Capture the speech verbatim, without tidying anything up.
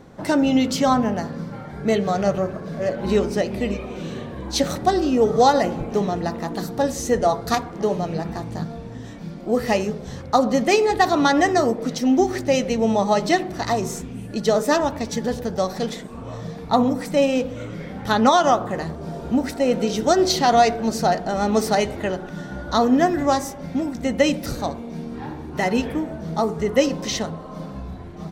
کمیونټیانو ملمانه یو ځای کړي چې خپل یووالی د مملکت خپل صداقت د مملکت وښیو او د دې نه دغه مننه وکړو چې موږ ته د یو مهاجر په حیث اجازه راکړه چې دلته داخل شو او موږ ته پناه راکړه موږ ته د ژوند شرایط مساعد کړل او نن ورځ موږ د دې څخه دریږو او د دې په شان